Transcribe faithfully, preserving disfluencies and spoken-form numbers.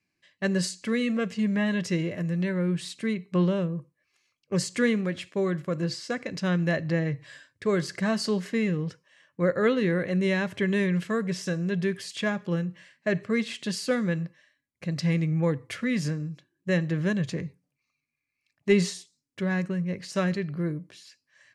and the stream of humanity and the narrow street below, a stream which poured for the second time that day towards Castle Field, where earlier in the afternoon Ferguson, the Duke's chaplain, had preached a sermon containing more treason than divinity. These straggling, excited groups,